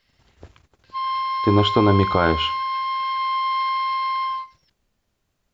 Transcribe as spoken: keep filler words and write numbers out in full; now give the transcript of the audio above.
ты на что намекаешь